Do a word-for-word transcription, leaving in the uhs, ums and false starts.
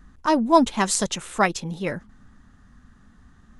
I won't have such a fright in here."